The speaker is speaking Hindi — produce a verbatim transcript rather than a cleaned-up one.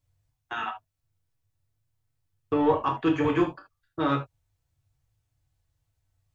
हाँ, तो अब तो जो जो